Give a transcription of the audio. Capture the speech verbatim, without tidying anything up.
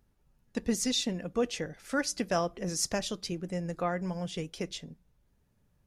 The position of butcher first developed as a specialty within the garde-manger kitchen.